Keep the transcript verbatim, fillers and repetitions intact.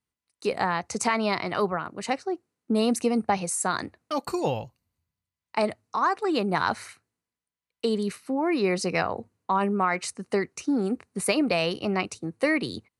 uh, Titania and Oberon, which are actually names given by his son. Oh, cool. And oddly enough, eighty-four years ago, on March the thirteenth, the same day in nineteen thirty,